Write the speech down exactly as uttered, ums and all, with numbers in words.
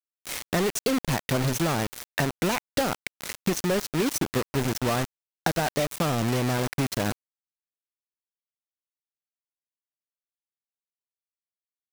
and its impact on his life, and Black Duck, his most recent book with his wife, about their farm near Malakuta.